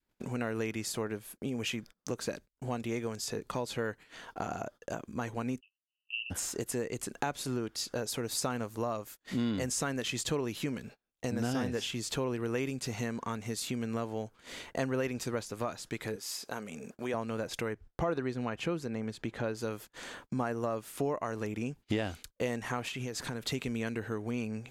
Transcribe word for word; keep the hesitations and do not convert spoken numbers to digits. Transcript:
when Our Lady sort of, you know, when she looks at Juan Diego and say, calls her uh, uh, my Juanita, it's, it's a it's an absolute uh, sort of sign of love mm. and sign that she's totally human. And the nice. sign that she's totally relating to him on his human level and relating to the rest of us, because, I mean, we all know that story. Part of the reason why I chose the name is because of my love for Our Lady. Yeah. And how she has kind of taken me under her wing